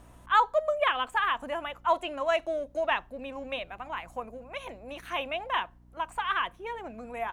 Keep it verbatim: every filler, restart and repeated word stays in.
เอาก็มึงอยากรักสะอาดคนเดียวทำไมเอาจริงนะเว้ยกูกูแบบกูมีรูเมทมาตั้งหลายคนกูไม่เห็นมีใครแม่งแบบรักสะอาดที่อะไรเหมือนมึงเลยอะ